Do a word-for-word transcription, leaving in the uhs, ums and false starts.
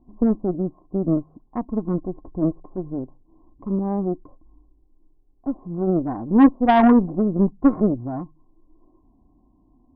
Sem ser de insistirmos, há perguntas que temos que fazer. Como hábito, a fidelidade não será um egoísmo terrível?